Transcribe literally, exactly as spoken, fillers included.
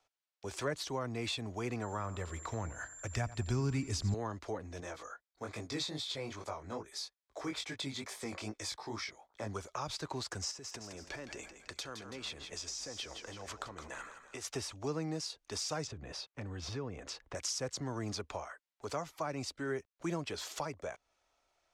With threats to our nation waiting around every corner, adaptability is more important than ever. When conditions change without notice, quick strategic thinking is crucial. And with obstacles consistently impending, determination is essential in overcoming them. It's this willingness, decisiveness, and resilience that sets Marines apart. With our fighting spirit, we don't just fight back.